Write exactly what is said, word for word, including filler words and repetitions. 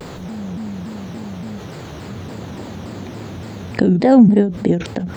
Когда умрет Берта?